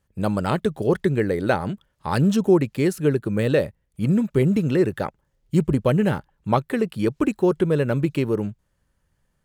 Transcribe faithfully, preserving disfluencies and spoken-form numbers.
நம்ம நாட்டு கோர்ட்டுங்கள்ள எல்லாம் அஞ்சு கோடி கேஸ்களுக்கு மேல இன்னும் பெண்டிங்ல இருக்காம். இப்படி பண்ணுனா மக்களுக்கு எப்படி கோர்ட் மேல நம்பிக்கை வரும்?